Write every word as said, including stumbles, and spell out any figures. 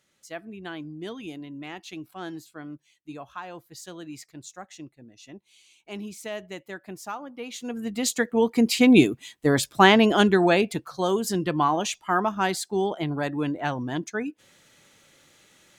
seventy-nine million dollars in matching funds from the Ohio Facilities Construction Commission. And he said that their consolidation of the district will continue. There is planning underway to close and demolish Parma High School and Redwood Elementary.